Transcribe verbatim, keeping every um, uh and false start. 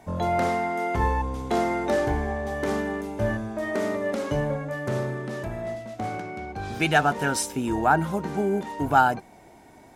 Vydavatelství One Hot Book uvádí